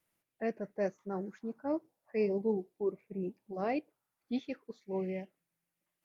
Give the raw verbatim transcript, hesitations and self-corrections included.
Это тест наушников Hailu Pure Free Lite в тихих условиях.